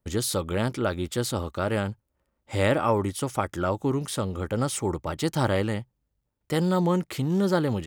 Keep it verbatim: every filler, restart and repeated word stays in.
म्हज्या सगळ्यांत लागींच्या सहकाऱ्यान हेर आवडीचो फाटलाव करूंक संघटना सोडपाचें थारायलें तेन्ना मन खिन्न जालें म्हजें.